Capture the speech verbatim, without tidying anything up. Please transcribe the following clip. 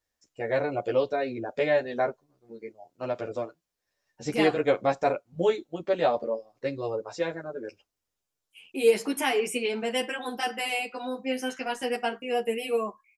que agarran la pelota y la pegan en el arco, como que no, no la perdonan. Así que ya. Yo creo que va a estar muy, muy peleado, pero tengo demasiadas ganas de verlo. Y escucha, y si en vez de preguntarte cómo piensas que va a ser el partido, te digo